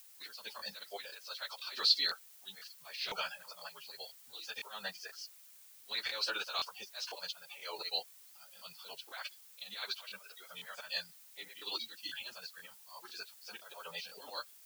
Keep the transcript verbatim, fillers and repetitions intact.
we heard something from Endemic Void. It's a track called Hydrosphere, remixed by Shogun, and it was on the Language label. Released, I think, around ninety-six. William Payo started to set off from his S twelve inch on the Payo label, uh, an untitled track. And yeah, I was talking about the W F M E Marathon, and hey, maybe you're a little eager to get your hands on this premium, uh, which is a seventy-five dollar donation or more.